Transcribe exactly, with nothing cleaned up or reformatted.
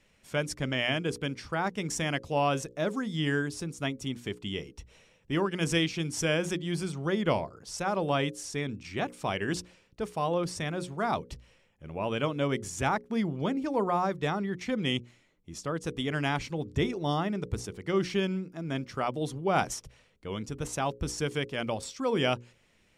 Defense Command has been tracking Santa Claus every year since nineteen fifty-eight. The organization says it uses radar, satellites, and jet fighters to follow Santa's route. And while they don't know exactly when he'll arrive down your chimney, he starts at the international date line in the Pacific Ocean and then travels west, going to the South Pacific and Australia.